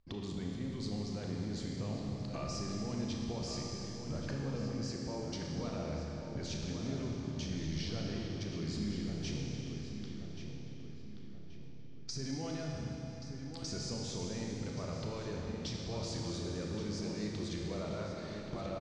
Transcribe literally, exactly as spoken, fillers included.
Todos bem-vindos, vamos dar início então à cerimônia de posse da Câmara Municipal de Guarará, neste primeiro de janeiro de dois mil e vinte e um. Cerimônia, sessão solene preparatória de posse dos vereadores eleitos de Guarará para